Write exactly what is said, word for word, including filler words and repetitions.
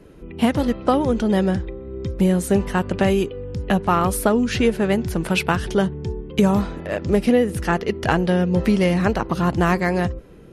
Heberli Bauunternehmen. Wir sind gerade dabei, ein paar sauschiefe Wände zum Verspachteln. Ja, wir können jetzt gerade an den mobilen Handapparat nachgehen.